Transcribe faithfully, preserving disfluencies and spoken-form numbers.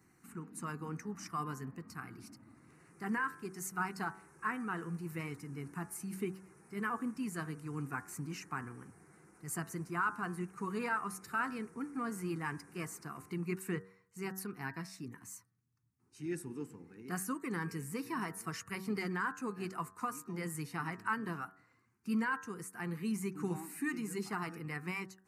Flugzeuge und Hubschrauber sind beteiligt. Danach geht es weiter, einmal um die Welt in den Pazifik, denn auch in dieser Region wachsen die Spannungen. Deshalb sind Japan, Südkorea, Australien und Neuseeland Gäste auf dem Gipfel, sehr zum Ärger Chinas. Das sogenannte Sicherheitsversprechen der NATO geht auf Kosten der Sicherheit anderer. Die NATO ist ein Risiko für die Sicherheit in der Welt